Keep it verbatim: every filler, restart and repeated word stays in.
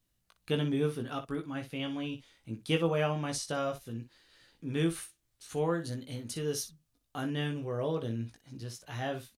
going to move and uproot my family and give away all my stuff and move forwards and into this unknown world. And, and just, I have